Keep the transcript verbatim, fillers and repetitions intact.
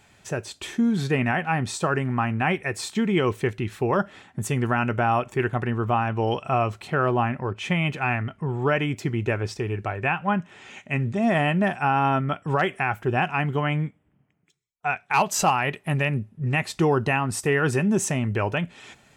That's Tuesday night. I am starting my night at Studio fifty-four and seeing the Roundabout Theater Company revival of Caroline or Change. I am ready to be devastated by that one. And then um, right after that, I'm going uh, outside and then next door downstairs in the same building